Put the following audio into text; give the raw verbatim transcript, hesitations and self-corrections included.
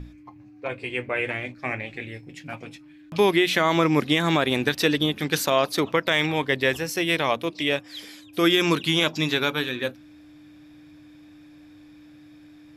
ताकि ये बाहर आएँ खाने के लिए कुछ ना कुछ। अब हो गई शाम और मुर्गियां हमारी अंदर चली गई क्योंकि सात से ऊपर टाइम हो गया। जैसे जैसे ये रात होती है तो ये मुर्गियाँ अपनी जगह पे चल जाती।